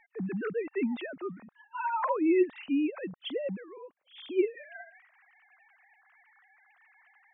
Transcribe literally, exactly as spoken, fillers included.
Another thing, gentlemen, how is he a general here?